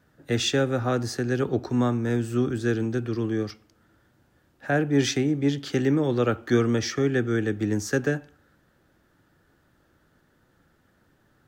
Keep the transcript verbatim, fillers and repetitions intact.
Eşya ve hadiseleri okuma mevzu üzerinde duruluyor. Her bir şeyi bir kelime olarak görme şöyle böyle bilinse de